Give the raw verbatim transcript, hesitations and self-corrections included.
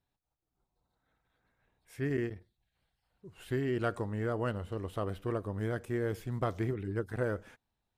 Sí, sí, la comida, bueno, eso lo sabes tú, la comida aquí es imbatible, yo creo.